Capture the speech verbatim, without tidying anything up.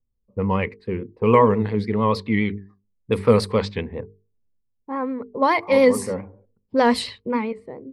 the mic to, to Lauren, who's going to ask you the first question here. Um, what is Flush Niacin?